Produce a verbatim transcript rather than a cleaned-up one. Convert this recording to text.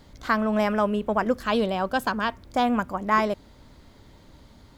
ทางโรงแรมเรามีประวัติลูกค้าอยู่แล้วก็สามารถแจ้งมาก่อนได้เลย